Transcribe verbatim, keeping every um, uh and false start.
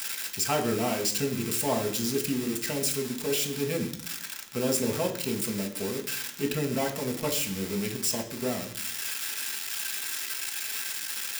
His haggard eyes turned to Defarge as if he would have transferred the question to him, but as no help came from that quarter, they turned back on the questioner when they had sought the ground.